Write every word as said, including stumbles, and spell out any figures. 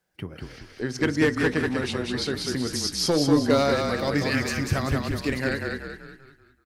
to it. There's going to be a cricket commercial resurfacing with Sol Ruka and like all these N X T talent who keeps getting hurt.